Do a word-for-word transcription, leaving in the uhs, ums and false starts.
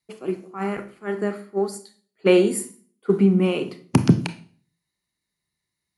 require further forced plays to be made.